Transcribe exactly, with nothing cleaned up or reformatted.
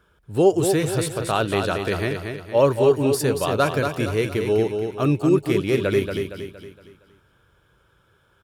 وہ اسے ہسپتال لے جاتے ہیں اور وہ ان سے وعدہ کرتی ہے کہ وہ انکور کے لیے لڑے گی۔